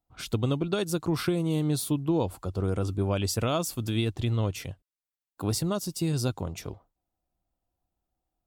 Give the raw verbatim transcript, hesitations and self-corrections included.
чтобы наблюдать за крушениями судов, которые разбивались раз в две-три ночи. К восемнадцати закончил.